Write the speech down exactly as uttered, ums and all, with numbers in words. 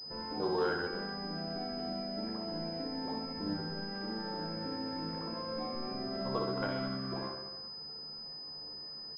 the word